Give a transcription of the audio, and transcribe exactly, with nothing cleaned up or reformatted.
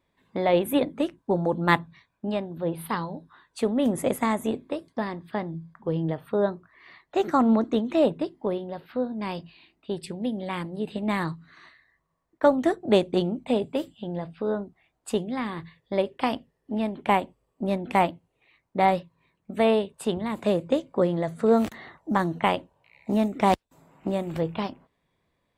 Lấy diện tích của một mặt nhân với sáu, chúng mình sẽ ra diện tích toàn phần của hình lập phương. Thế còn muốn tính thể tích của hình lập phương này thì chúng mình làm như thế nào? Công thức để tính thể tích hình lập phương chính là lấy cạnh nhân cạnh nhân cạnh. Đây, V chính là thể tích của hình lập phương bằng cạnh nhân cạnh nhân với cạnh.